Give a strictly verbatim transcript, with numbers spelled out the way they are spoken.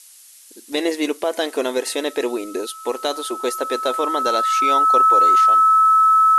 Venne sviluppata anche una versione per Windows, portato su questa piattaforma dalla Psion Corporation.